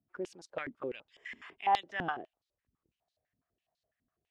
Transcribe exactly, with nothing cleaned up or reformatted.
Christmas card photo. And uh,